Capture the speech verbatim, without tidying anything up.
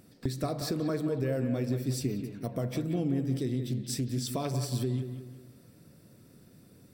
o Estado sendo mais moderno, mais eficiente. A partir do momento em que a gente se desfaz desses veículos,